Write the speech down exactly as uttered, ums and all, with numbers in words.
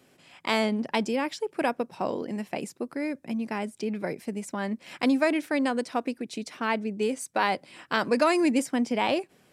And I did actually put up a poll in the Facebook group, and you guys did vote for this one. And you voted for another topic which you tied with this, but um, we're going with this one today.